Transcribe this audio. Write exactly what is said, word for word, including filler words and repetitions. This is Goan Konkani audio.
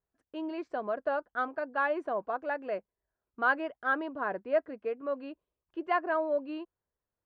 इंग्लीश समर्थक आमकां गाळी संवपाक लागले, मागीर आमी भारतीय क्रिकेट मोगी कित्याक रावूं ओगी?